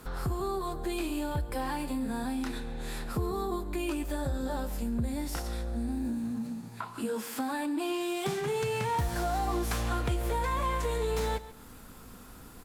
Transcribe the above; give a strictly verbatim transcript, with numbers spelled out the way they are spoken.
Who will be your guiding line? Who will be the love you missed? Mm. You'll find me in the echoes. I'll be there in your